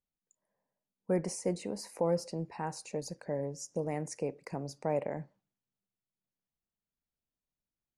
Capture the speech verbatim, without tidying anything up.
Where deciduous forest and pastures occurs, the landscape becomes brighter.